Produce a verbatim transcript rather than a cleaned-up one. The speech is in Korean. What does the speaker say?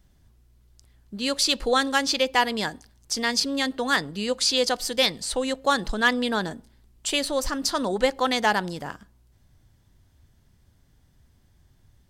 뉴욕시 보안관실에 따르면 지난 십 년 동안 뉴욕시에 접수된 소유권 도난 민원은 최소 삼천오백 건에 달합니다.